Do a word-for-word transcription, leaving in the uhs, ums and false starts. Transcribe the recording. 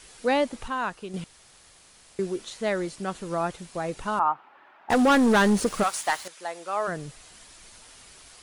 Rare the park in which there is not a right-of-way path, and one runs across that of Llangorren.